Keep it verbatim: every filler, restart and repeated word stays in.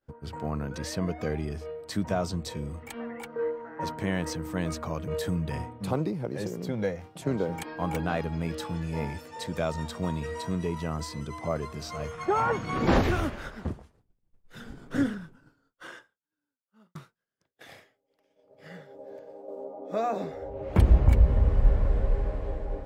was born on December thirtieth, two thousand two. His parents and friends called him Tunde. Tunde? How do you say it? It's Tunde. Tunde. On the night of May twenty-eighth, two thousand twenty, Tunde Johnson departed this life. Oh.